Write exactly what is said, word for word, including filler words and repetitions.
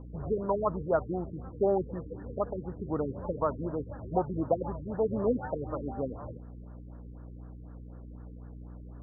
dezenove viadutos, pontes, para trazer segurança, salvar-vidas, mobilidade e desenvolvimento para essa região.